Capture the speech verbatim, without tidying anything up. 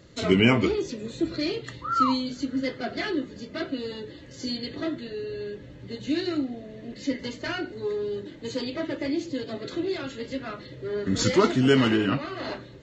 C'est de merde. Si vous souffrez, si, si vous n'êtes pas bien, ne vous dites pas que c'est une épreuve de, de Dieu ou que c'est le destin. Vous, ne soyez pas fataliste dans votre vie. Hein, je veux dire. Euh, c'est toi qui l'aimes, Ali. Hein.